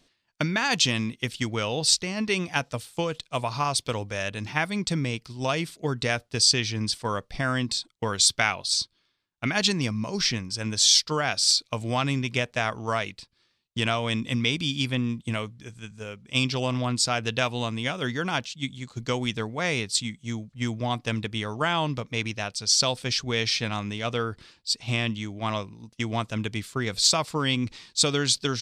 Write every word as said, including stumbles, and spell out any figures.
Imagine, if you will, standing at the foot of a hospital bed and having to make life or death decisions for a parent or a spouse. Imagine the emotions and the stress of wanting to get that right, you know, and, and maybe even, you know, the, the angel on one side, the devil on the other. You're not, you, you could go either way. It's you, you, you want them to be around, but maybe that's a selfish wish. And on the other hand, you want to, you want them to be free of suffering. So there's, there's